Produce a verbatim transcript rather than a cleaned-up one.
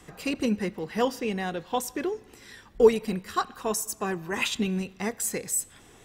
keeping people healthy and out of hospital, or you can cut costs by rationing the access